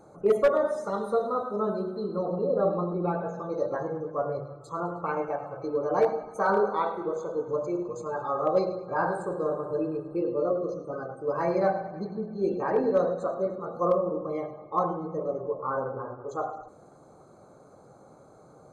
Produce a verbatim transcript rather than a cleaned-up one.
यसपटक संसदमा पुनः नियुक्ति नहुने र मन्त्रीबाट समेत बाहिरिनुपर्ने छनक पाएका प्रतिबोधालाई चालु आर्थिक वर्षको बजेट घोषणा अगावै राजस्व दरमा गरिने फेरबदलको सूचना चुहाएर विद्युतीय गाडी र चक्लेटमा करोडौं रुपैयाँ अनियमित गरेको आरोप लागेको छ।